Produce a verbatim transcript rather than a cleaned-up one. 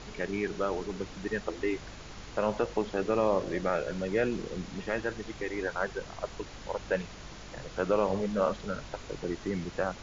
كارير بقى واظبط الدنيا. طب ليه؟ فانا قلت ادخل صيدله، يبقى المجال مش عايز ابني فيه كارير، انا عايز ادخل في حوارات تانيه. يعني صيدله هم ان اصلا افتح صيدليتين بتاع